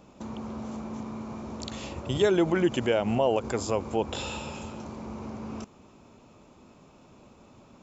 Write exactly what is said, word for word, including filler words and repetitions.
Я люблю тебя молокозавод.